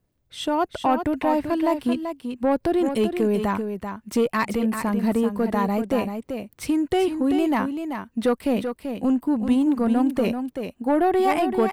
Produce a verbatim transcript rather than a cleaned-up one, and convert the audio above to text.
ᱥᱚᱛ auto driver ᱞᱟᱹᱜᱤᱫ ᱵᱚᱛᱚᱨᱤᱧ ᱟᱹᱭᱠᱟᱹᱣ ᱮᱫᱟ ᱡᱮ ᱟᱡᱨᱮᱱ ᱥᱟᱸᱜᱷᱟᱨᱤᱭᱟᱹ ᱠᱚ ᱫᱟᱨᱟᱭᱛᱮ ᱪᱷᱤᱱᱛᱟᱹᱭ ᱦᱩᱭ ᱞᱮᱱᱟ ᱡᱚᱠᱷᱮᱡ ᱩᱱᱠᱩ ᱵᱤᱱ ᱜᱚᱱᱚᱝ ᱛᱮ ᱜᱚᱲᱚ ᱨᱮᱭᱟᱜ ᱮ